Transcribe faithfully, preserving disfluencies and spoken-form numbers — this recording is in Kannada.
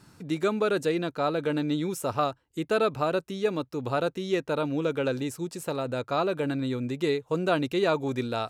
ದಿಗಂಬರ ಜೈನ ಕಾಲಗಣನೆಯೂ ಸಹ ಇತರ ಭಾರತೀಯ ಮತ್ತು ಭಾರತೀಯೇತರ ಮೂಲಗಳಲ್ಲಿ ಸೂಚಿಸಲಾದ ಕಾಲಗಣನೆಯೊಂದಿಗೆ ಹೊಂದಾಣಿಕೆಯಾಗುವುದಿಲ್ಲ.